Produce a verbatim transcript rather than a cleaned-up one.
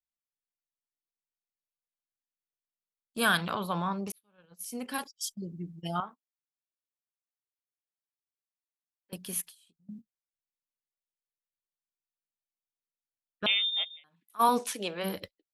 Yani, o zaman bir sorarız. Şimdi kaç kişiyiz biz ya? sekiz kişi. altı gibi